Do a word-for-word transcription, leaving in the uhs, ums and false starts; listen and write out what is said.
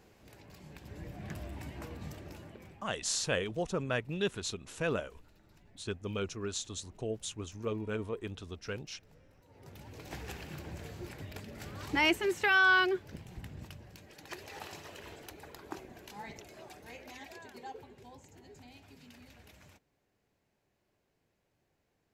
"I say, what a magnificent fellow," said the motorist as the corpse was rolled over into the trench. Nice and strong. All right, right now, to get up and close to the tank, you can hear the